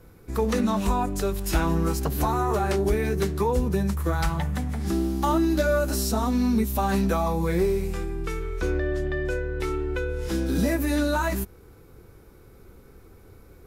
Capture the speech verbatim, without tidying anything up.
Go in the heart of town, Rastafari wear the golden crown. Under the sun we find our way, living life